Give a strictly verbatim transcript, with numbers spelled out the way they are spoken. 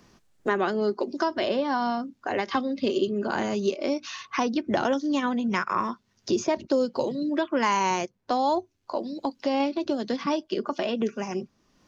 mà mọi người cũng có vẻ uh, gọi là thân thiện, gọi là dễ hay giúp đỡ lẫn nhau này nọ. Chị sếp tôi cũng rất là tốt, cũng ok, nói chung là tôi thấy kiểu có vẻ được làm